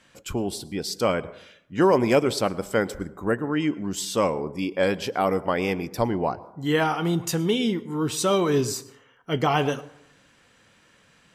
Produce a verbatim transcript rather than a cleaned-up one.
tools to be a stud. You're on the other side of the fence with Gregory Rousseau, the edge out of Miami. Tell me why. Yeah, I mean, to me, Rousseau is a guy that